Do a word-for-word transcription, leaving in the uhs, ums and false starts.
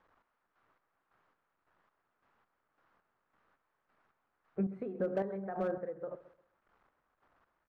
Sí, total, estamos entre todos.